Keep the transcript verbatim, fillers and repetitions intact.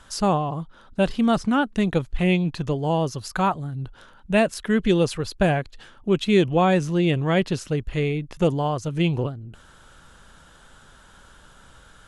saw that he must not think of paying to the laws of Scotland that scrupulous respect which he had wisely and righteously paid to the laws of England.